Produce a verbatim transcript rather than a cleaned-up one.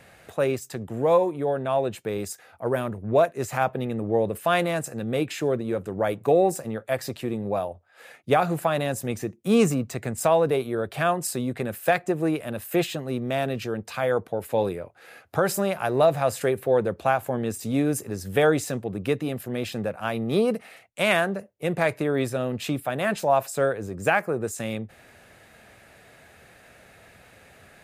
place to grow your knowledge base around what is happening in the world of finance and to make sure that you have the right goals and you're executing well. Yahoo Finance makes it easy to consolidate your accounts so you can effectively and efficiently manage your entire portfolio. Personally, I love how straightforward their platform is to use. It is very simple to get the information that I need, and Impact Theory's own chief financial officer is exactly the same.